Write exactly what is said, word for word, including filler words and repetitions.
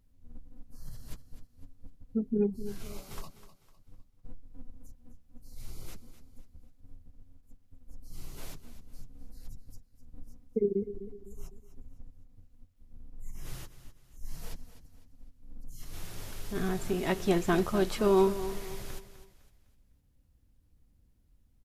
Ujú. Sí. Ah, sí, aquí el sancocho.